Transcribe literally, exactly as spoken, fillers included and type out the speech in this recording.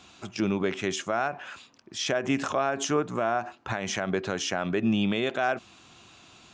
جنوب کشور شدید خواهد شد و پنجشنبه تا شنبه نیمه غرب